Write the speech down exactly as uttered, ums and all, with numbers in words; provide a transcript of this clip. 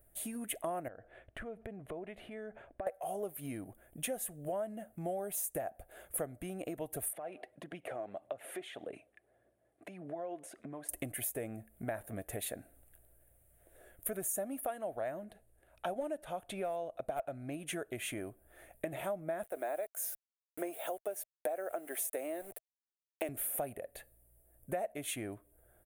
huge honor to have been voted here by all of you. Just one more step from being able to fight to become officially the world's most interesting mathematician. For the semifinal round, I want to talk to y'all about a major issue and how mathematics may help us better understand and fight it. That issue